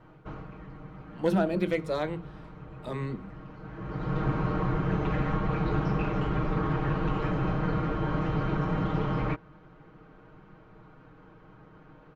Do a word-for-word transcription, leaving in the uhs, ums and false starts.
muss man im Endeffekt sagen, ähm,